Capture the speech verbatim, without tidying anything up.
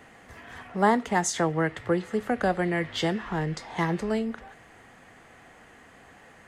Lancaster worked briefly for Governor Jim Hunt, handling